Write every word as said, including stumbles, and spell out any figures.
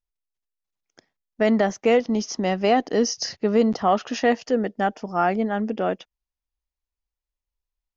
Wenn das Geld nichts mehr wert ist, gewinnen Tauschgeschäfte mit Naturalien an Bedeutung.